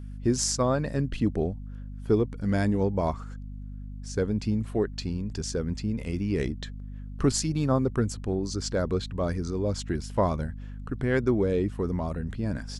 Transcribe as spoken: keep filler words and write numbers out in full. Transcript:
His son and pupil, Philipp Emanuel Bach, seventeen fourteen to seventeen eighty-eight, proceeding on the principles established by his illustrious father, prepared the way for the modern pianist.